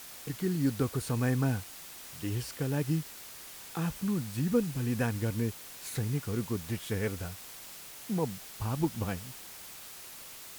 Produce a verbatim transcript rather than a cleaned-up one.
कारगिल युद्धको समयमा देशका लागि आफ्नो जीवन बलिदान गर्ने सैनिकहरूको दृश्य हेर्दा म भावुक भएँ।